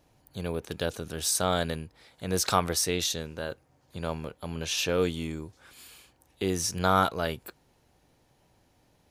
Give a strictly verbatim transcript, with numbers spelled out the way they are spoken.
you know, with the death of their son, and in this conversation that, you know, I'm, I'm going to show you is not like